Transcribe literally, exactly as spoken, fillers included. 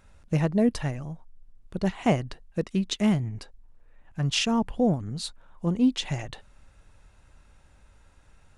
They had no tail, but a head at each end, and sharp horns on each head.